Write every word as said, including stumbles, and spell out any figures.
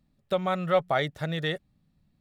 ବର୍ତ୍ତମାନର ପାଇଥାନିରେ